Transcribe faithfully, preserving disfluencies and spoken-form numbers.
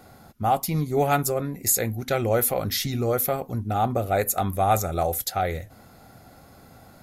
Martin Johansson ist ein guter Läufer und Skiläufer und nahm bereits am Wasalauf teil.